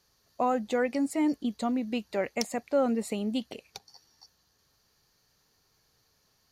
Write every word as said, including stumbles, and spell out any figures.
Ole Jourgensen y Tommy Victor, excepto donde se indique.